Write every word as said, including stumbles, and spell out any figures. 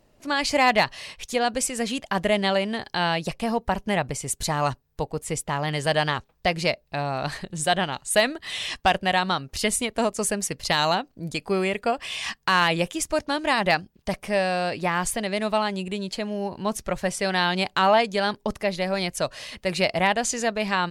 Máš ráda. Chtěla by si zažít adrenalin, uh, jakého partnera by si spřála, pokud jsi stále nezadaná. Takže uh, zadaná jsem, partnera mám přesně toho, co jsem si přála. Děkuju, Jirko. A jaký sport mám ráda? Tak uh, já se nevěnovala nikdy ničemu moc profesionálně, ale dělám od každého něco. Takže ráda si zaběhám,